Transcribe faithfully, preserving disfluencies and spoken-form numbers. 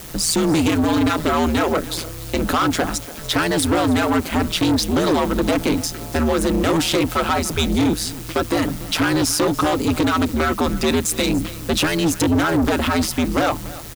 soon began rolling out their own networks. In contrast, China's rail network had changed little over the decades and was in no shape for high-speed use. But then, China's so-called economic miracle did its thing. The Chinese did not invent high-speed rail.